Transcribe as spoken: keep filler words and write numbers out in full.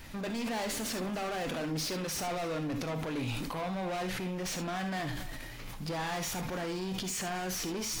Bienvenida a esta segunda hora de transmisión de sábado en Metrópoli. ¿Cómo va el fin de semana? Ya está por ahí quizás listo